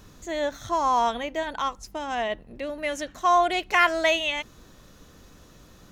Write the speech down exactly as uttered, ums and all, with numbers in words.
ซื้อของได้เดินออกซฟอร์ดดูมิวสิคอลด้วยกันอะไรเงี้ย